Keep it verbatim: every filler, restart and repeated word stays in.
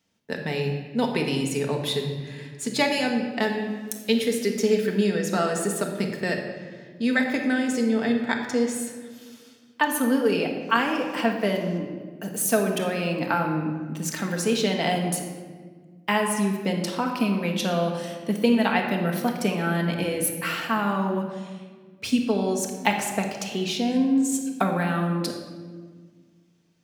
that may not be the easier option. So Jenny, I'm um, interested to hear from you as well. Is this something that you recognise in your own practice? Absolutely. I have been so enjoying um, this conversation, and as you've been talking, Rachel, the thing that I've been reflecting on is how people's expectations around